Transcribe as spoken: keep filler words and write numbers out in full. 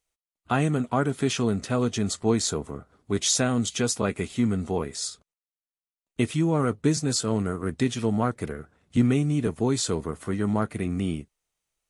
I am an artificial intelligence voiceover, which sounds just like a human voice. If you are a business owner or digital marketer, you may need a voiceover for your marketing need.